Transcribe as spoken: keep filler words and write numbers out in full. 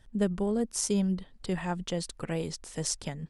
The bullet seemed to have just grazed the skin.